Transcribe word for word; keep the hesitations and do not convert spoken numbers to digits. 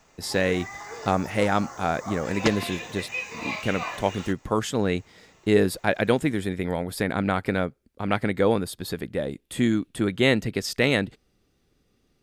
say, um, hey, I'm, uh, you know, and again, this is just kind of talking through personally, is I, I don't think there's anything wrong with saying I'm not going to, I'm not going to go on this specific day. To, to again, take a stand.